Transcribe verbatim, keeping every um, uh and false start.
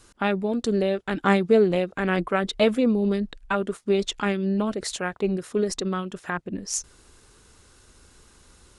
I want to live and I will live, and I grudge every moment out of which I am not extracting the fullest amount of happiness.